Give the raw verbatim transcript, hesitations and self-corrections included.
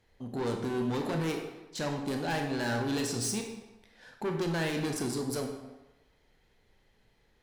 của từ mối quan hệ trong tiếng Anh là relationship. Cụm từ này được sử dụng rộng